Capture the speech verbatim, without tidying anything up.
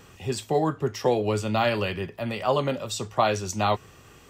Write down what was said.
His forward patrol was annihilated, and the element of surprise is now